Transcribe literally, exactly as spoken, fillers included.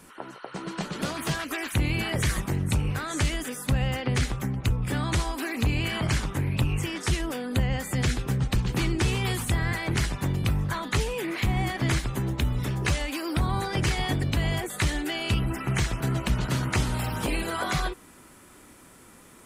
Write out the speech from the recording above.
No time for tears, I'm busy sweating. Come over here, teach you a lesson. If you need a sign, I'll be in heaven. Yeah, you'll only get the best of me. You are